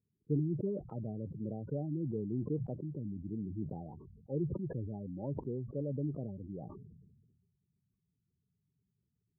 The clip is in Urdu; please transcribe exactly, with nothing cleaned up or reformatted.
چنانچہ عدالت مراقبہ نے جولین کو قتل کا مجرم نہیں پایا اور اس کی سزائے موت کو کالعدم قرار دیا۔